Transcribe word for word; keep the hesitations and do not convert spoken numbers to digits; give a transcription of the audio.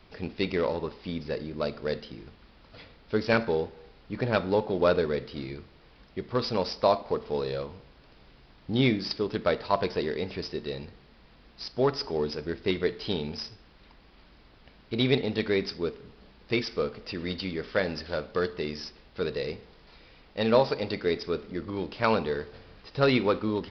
configure all the feeds that you like read to you. For example, you can have local weather read to you, your personal stock portfolio, news filtered by topics that you're interested in, sports scores of your favorite teams. It even integrates with Facebook to read you your friends who have birthdays for the day. And it also integrates with your Google Calendar to tell you what Google